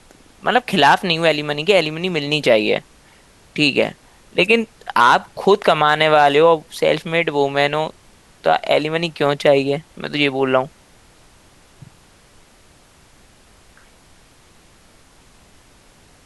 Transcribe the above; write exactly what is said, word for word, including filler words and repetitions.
मतलब खिलाफ नहीं हूँ एलिमनी के, एलिमनी मिलनी चाहिए, ठीक है, लेकिन आप खुद कमाने वाले हो, सेल्फ मेड वुमेन हो, तो एलिमनी क्यों चाहिए? मैं तो ये बोल रहा हूँ।